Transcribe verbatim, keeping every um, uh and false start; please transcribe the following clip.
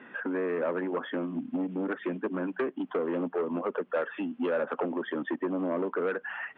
de averiguación muy, muy recientemente y todavía no podemos detectar si llegar a esa conclusión, si tiene o no algo que ver